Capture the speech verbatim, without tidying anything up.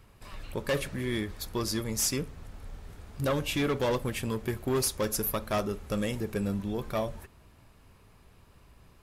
qualquer tipo de explosivo em si. Dá um tiro, a bola continua o percurso, pode ser facada também, dependendo do local.